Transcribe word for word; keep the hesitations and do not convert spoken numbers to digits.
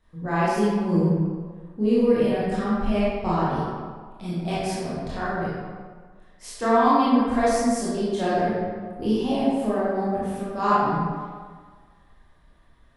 rising moon, we were in a compact body, an excellent target. Strong in the presence of each other, we had for a moment forgotten